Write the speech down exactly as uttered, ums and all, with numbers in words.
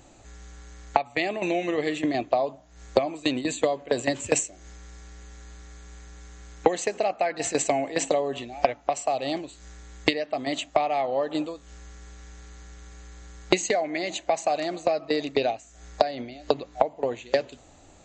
Havendo número regimental, damos início à presente sessão. Por se tratar de sessão extraordinária, passaremos diretamente para a ordem do dia. Inicialmente, passaremos a deliberação da emenda ao projeto de